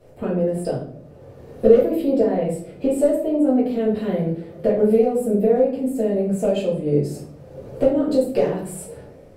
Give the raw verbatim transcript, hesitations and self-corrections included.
Prime Minister. But every few days, he says things on the campaign that reveal some very concerning social views. They're not just gaffes,